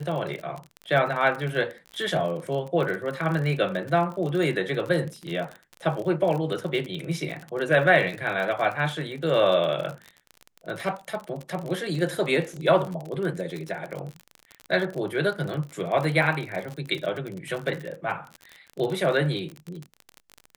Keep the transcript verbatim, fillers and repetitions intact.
道理啊，这样他就是至少说，或者说他们那个门当户对的这个问题啊，它不会暴露的特别明显，或者在外人看来的话，它是一个，呃，它它不它不是一个特别主要的矛盾在这个家中。但是我觉得可能主要的压力还是会给到这个女生本人吧。我不晓得你你